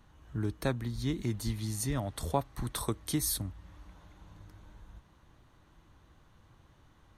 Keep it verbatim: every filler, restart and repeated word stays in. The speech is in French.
Le tablier est divisé en trois poutres caissons.